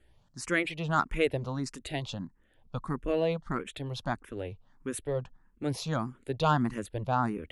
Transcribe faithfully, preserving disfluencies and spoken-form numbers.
The stranger did not pay them the least attention, but Cropole approached him respectfully, whispered, "Monsieur, the diamond has been valued."